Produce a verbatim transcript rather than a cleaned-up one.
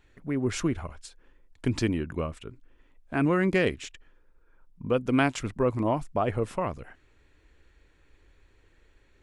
We were sweethearts," continued Grafton, "and were engaged. But the match was broken off by her father."